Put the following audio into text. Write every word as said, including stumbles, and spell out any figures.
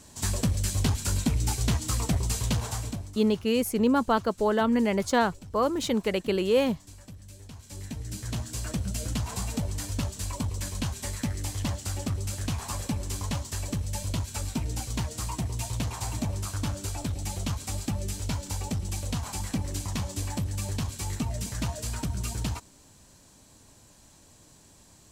இன்னைக்கு சினிமா பார்க்க போலாம்னு நினைச்சா பெர்மிஷன் கிடைக்கலையே.